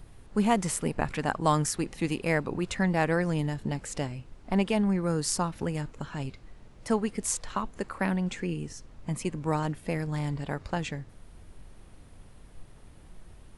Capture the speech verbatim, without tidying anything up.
We had to sleep after that long sweep through the air, but we turned out early enough next day, and again we rose softly up the height, till we could top the crowning trees and see the broad fair land at our pleasure.